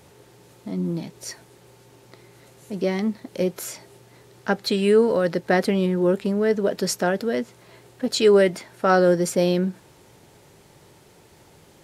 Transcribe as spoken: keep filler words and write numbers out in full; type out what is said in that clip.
and knit. Again, it's up to you or the pattern you're working with what to start with, but you would follow the same